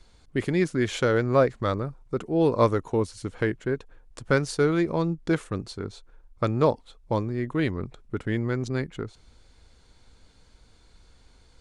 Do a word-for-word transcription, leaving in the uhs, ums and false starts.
We can easily show in like manner that all other causes of hatred depend solely on differences, and not on the agreement between men's natures.